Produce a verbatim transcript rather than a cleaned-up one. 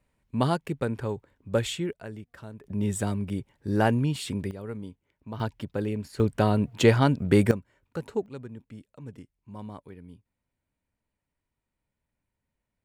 ꯃꯍꯥꯛꯀꯤ ꯄꯟꯊꯧ ꯕꯁꯤꯔ ꯑꯂꯤ ꯈꯥꯟ ꯅꯤꯖꯥꯝꯒꯤ ꯂꯥꯟꯃꯤꯁꯤꯡꯗ ꯌꯥꯎꯔꯝꯃꯤ, ꯃꯍꯥꯛꯀꯤ ꯄꯂꯦꯝ ꯁꯨꯜꯇꯥꯟ ꯖꯦꯍꯥꯟ ꯕꯦꯒꯝ ꯀꯠꯊꯣꯛꯂꯕ ꯅꯨꯄꯤ ꯑꯃꯗꯤ ꯃꯃꯥ ꯑꯣꯏꯔꯝꯃꯤ꯫